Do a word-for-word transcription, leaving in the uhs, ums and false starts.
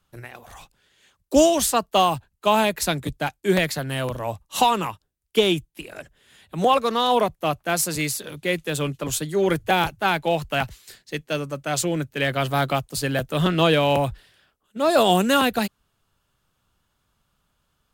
euroa. kuusisataakahdeksankymmentäyhdeksän euroa hana keittiöön. Ja mua alkoi naurattaa tässä siis keittiösuunnittelussa juuri tää, tää kohta. Ja sitten tota, tää suunnittelija kanssa vähän katsoi silleen, että no joo, no joo, ne aika